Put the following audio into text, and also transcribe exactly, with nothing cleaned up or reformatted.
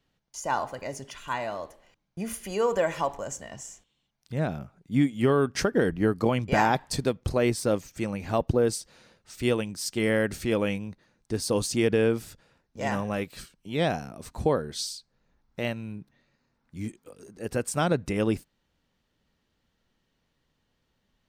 self, like as a child, you feel their helplessness. Yeah. You, you're triggered. You're going yeah. back to the place of feeling helpless, feeling scared, feeling dissociative. Yeah. You know, like, yeah, of course. And you, that's not a daily